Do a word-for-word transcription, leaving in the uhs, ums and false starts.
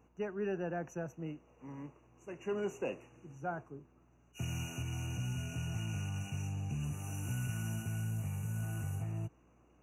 Get rid of that excess meat. Mm-hmm. It's like trimming a steak. Exactly.